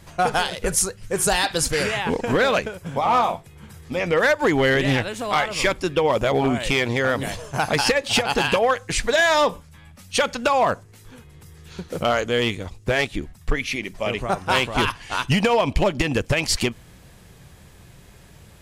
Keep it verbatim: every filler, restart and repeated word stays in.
it's it's the atmosphere. Yeah. Really? Wow. Man, they're everywhere in yeah, here. There's a lot All right, of shut them. the door. That way we right. can't hear them. Okay. I said shut the door. Spadell, shut the door. All right, there you go. Thank you. Appreciate it, buddy. No problem. Thank no problem. you. You know I'm plugged into Thanksgiving.